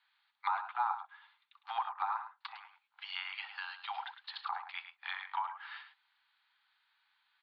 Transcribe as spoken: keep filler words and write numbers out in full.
meget klart, hvor der var ting, vi ikke havde gjort tilstrækkeligt øh, godt.